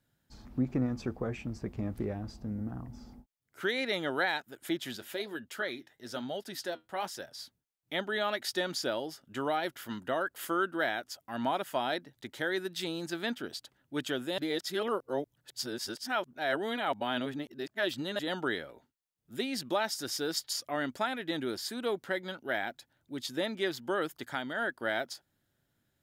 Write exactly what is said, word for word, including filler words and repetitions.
We can answer questions that can't be asked in the mouse. Creating a rat that features a favored trait is a multi-step process. Embryonic stem cells derived from dark furred rats are modified to carry the genes of interest, which are then embryo. These blastocysts are implanted into a pseudo-pregnant rat, which then gives birth to chimeric rats